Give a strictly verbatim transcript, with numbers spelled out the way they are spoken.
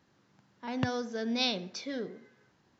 I know the name too.